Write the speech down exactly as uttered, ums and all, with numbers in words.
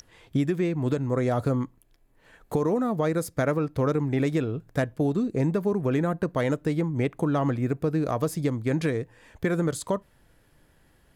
இதுவே முதன்முறையாகும். Corona virus பரவல் தொடரும் நிலையில் தற்போது எந்தவொரு வெளிநாட்டு பயணத்தையும் மேற்கொள்ளாமல் இருப்பது அவசியம் என்று பிரதமர் ஸ்காட்